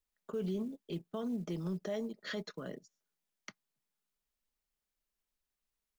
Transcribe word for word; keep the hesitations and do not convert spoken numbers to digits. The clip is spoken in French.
Collines et pentes des montagnes crétoises.